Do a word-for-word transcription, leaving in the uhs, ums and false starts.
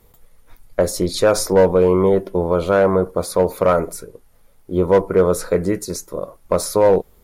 А сейчас слово имеет уважаемый посол Франции — Его Превосходительство посол